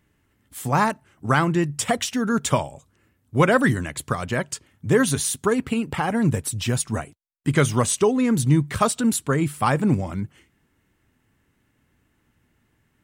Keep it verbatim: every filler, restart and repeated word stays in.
Flat, rounded, textured, or tall. Whatever your next project, there's a spray paint pattern that's just right. Because Rust-Oleum's new Custom Spray five in one